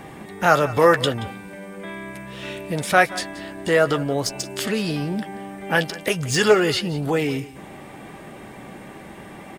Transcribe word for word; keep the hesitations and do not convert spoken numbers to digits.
are a burden. In fact, they are the most freeing and exhilarating way